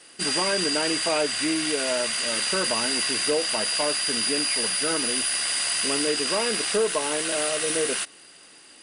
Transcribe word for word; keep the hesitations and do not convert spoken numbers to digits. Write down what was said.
Designed the ninety-five G uh, uh, turbine, which was built by Karsten Ginchel of Germany. When they designed the turbine, uh, they made a